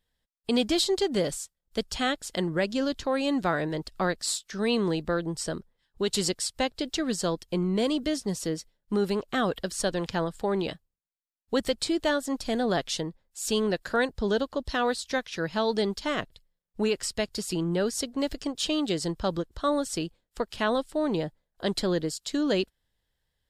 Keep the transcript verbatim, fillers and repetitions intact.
In addition to this, the tax and regulatory environment are extremely burdensome, which is expected to result in many businesses moving out of Southern California. With the two thousand ten election seeing the current political power structure held intact, we expect to see no significant changes in public policy for California until it is too late.